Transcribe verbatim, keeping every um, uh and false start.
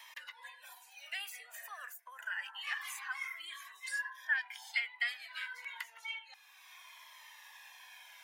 Beth yw'r ffordd orau i atal virws rhag lledaenu?